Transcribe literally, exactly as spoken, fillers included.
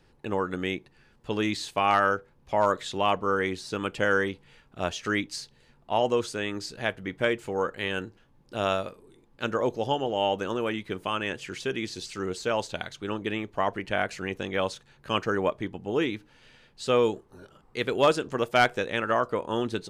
in order to meet police, fire, parks, libraries, cemetery, uh, streets. All those things have to be paid for, and uh, under Oklahoma law, the only way you can finance your cities is through a sales tax. We don't get any property tax or anything else, contrary to what people believe. So if it wasn't for the fact that Anadarko owns its